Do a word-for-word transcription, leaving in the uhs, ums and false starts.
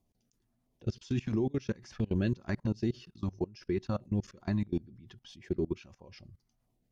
Das psychologische Experiment eigne sich, so Wundt später, nur für einige Gebiete psychologischer Forschung.